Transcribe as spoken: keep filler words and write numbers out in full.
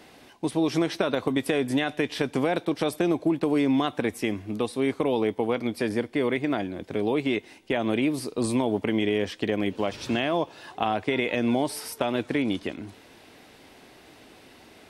У Сполучених Штатах обіцяють зняти четверту частину культової «Матриці». До своїх ролей повернуться зірки оригінальної трилогії. Кіану Рівз знову приміряє шкіряний плащ Нео, а Керрі Енн Мосс стане Трініті.